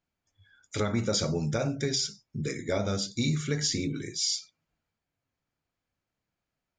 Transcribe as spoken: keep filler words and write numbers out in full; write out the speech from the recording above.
Ramitas abundantes, delgadas y flexibles.